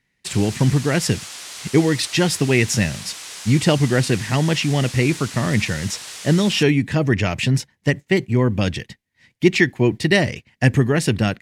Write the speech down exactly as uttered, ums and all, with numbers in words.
Tool from Progressive. It works just the way it sounds. You tell Progressive how much you want to pay for car insurance, and they'll show you coverage options that fit your budget. Get your quote today at progressive dot